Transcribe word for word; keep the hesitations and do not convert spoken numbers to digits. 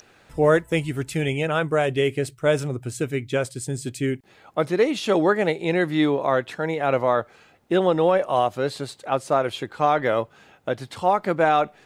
Port. Thank you for tuning in. I'm Brad Dacus, president of the Pacific Justice Institute. On today's show, we're going to interview our attorney out of our Illinois office, just outside of Chicago, uh, to talk about